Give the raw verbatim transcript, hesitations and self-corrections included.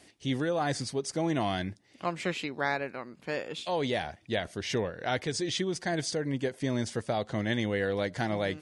He realizes what's going on. I'm sure she ratted on Fish. Oh, yeah. Yeah, for sure. Because uh, she was kind of starting to get feelings for Falcone anyway, or like kind of mm-hmm. like